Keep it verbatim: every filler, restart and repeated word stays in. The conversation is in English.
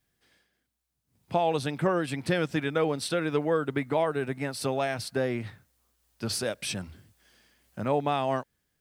Paul is encouraging Timothy to know and study the Word to be guarded against the last day deception. And oh my, aren't